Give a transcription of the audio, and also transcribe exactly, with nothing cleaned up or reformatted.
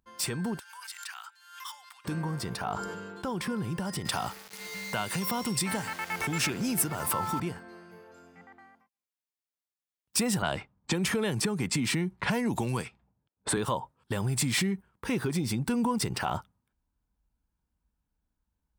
前部灯光检查，后部灯光检查，倒车雷达检查，打开发动机盖，铺设一子板防护垫。接下来将车辆交给技师开入工位，随后两位技师配合进行灯光检查。